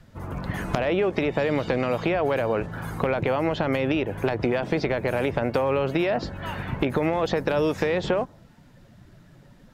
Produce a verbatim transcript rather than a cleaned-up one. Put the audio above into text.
Para ello utilizaremos tecnología wearable, con la que vamos a medir la actividad física que realizan todos los días y cómo se traduce eso